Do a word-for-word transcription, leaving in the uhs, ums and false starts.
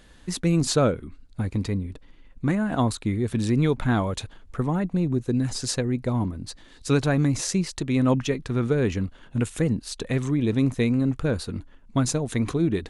This being so, I continued, may I ask you if it is in your power to provide me with the necessary garments, so that I may cease to be an object of aversion and offence to every living thing and person, myself included?